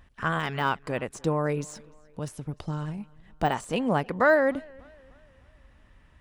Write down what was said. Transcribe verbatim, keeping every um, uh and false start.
"I'm not good at stories," was the reply, "but I sing like a bird."